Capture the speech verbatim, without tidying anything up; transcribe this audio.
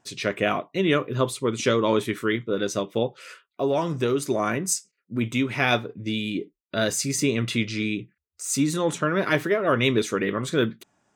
to check out. And, you know, it helps support the show. It would always be free, but it is helpful. Along those lines, we do have the uh, C C M T G seasonal tournament. I forget what our name is for it, Dave. I'm just going to